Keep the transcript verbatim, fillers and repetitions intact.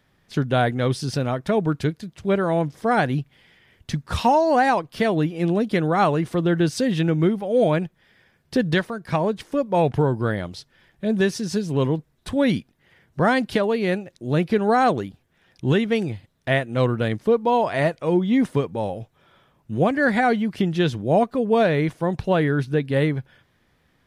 Her diagnosis in October, took to Twitter on Friday to call out Kelly and Lincoln Riley for their decision to move on to different college football programs. And this is his little tweet. Brian Kelly and Lincoln Riley leaving at Notre Dame football, at O U football. Wonder how you can just walk away from players that gave